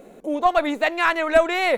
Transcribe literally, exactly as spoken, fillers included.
กูต้องไปพรีเซนต์งานเร็วๆดิ